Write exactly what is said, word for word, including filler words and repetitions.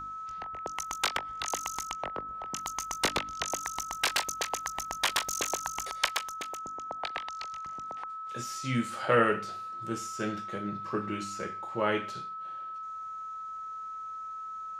As you've heard, this synth can produce a quite